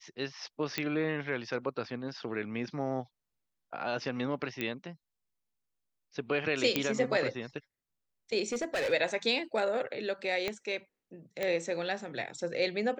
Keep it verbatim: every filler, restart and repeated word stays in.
¿Es posible realizar votaciones sobre el mismo, hacia el mismo presidente? ¿Se puede Sí, reelegir sí al se mismo puede. presidente? Sí, sí se puede. Verás, aquí en Ecuador, eh, lo que hay es que, eh, según la asamblea, o sea, el mismo